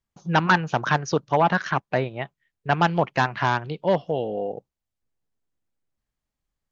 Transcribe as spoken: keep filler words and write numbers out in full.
น้ำมันสำคัญสุดเพราะว่าถ้าขับไปอย่างเงี้ยน้ำมันหมดกลางทางนี่โอ้โห